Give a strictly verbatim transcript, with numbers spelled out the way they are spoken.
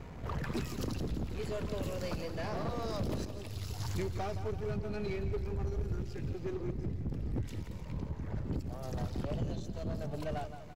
ಈಜಾಡ್ತಾ ಇಲ್ಲಿಂದ ನೀವು ಕಾಸು ಕೊಡ್ತೀರ ಅಂತ ನನಗೆ ಏನು ಬೇಕು ಮಾಡಿದ್ರೆ ನಾನು ಸೆಂಟ್ರಲ್ ಜೈಲ್ಗೆ ಹೋಗ್ತೀನಿ. ಹಾಂ ನಾನು ಥರನೇ ಬಂದಲ್ಲ.